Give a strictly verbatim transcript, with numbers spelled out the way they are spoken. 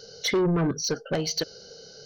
two months of place to